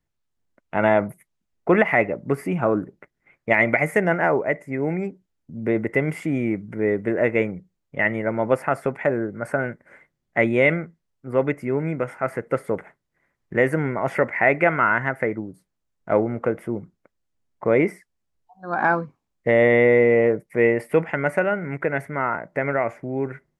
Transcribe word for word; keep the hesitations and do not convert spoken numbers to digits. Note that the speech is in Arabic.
انا في كل حاجه، بصي هقولك، يعني بحس ان انا اوقات يومي ب- بتمشي ب- بالاغاني. يعني لما بصحى الصبح ال- مثلا ايام ظابط يومي بصحى ستة الصبح، لازم اشرب حاجه معاها فيروز او ام كلثوم. كويس. حلوة قوي. آه، في الصبح مثلا ممكن اسمع تامر عاشور،